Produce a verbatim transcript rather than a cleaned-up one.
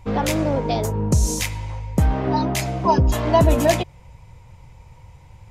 Come in the hotel. Thanks for watching the video.